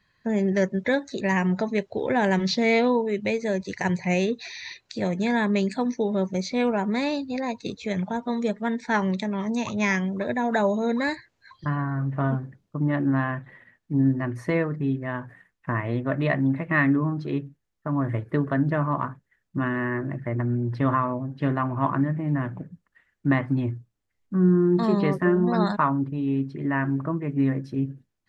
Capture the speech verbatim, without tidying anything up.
Rồi đợt trước chị làm công việc cũ là làm sale, vì bây giờ chị cảm thấy kiểu như là mình không phù hợp với sale lắm ấy, thế là chị chuyển qua công việc văn phòng cho nó nhẹ nhàng, đỡ đau đầu hơn á. À, vâng, công nhận là ừ, làm sale thì à, phải gọi điện khách hàng đúng không chị? Xong rồi phải tư vấn cho họ mà lại phải làm chiều hào chiều lòng họ nữa nên là cũng mệt nhỉ. Ừm, Ờ chị chuyển đúng sang văn rồi. phòng thì chị làm công việc gì vậy chị?